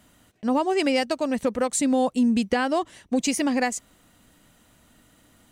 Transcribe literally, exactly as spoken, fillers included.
Nos vamos de inmediato con nuestro próximo invitado. Muchísimas gracias.